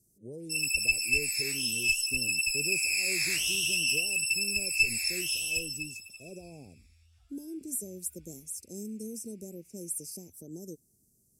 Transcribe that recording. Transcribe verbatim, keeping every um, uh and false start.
Worrying about irritating your skin. For this allergy season, grab Kleenex and face allergies head on. Mom deserves the best, and there's no better place to shop for mother.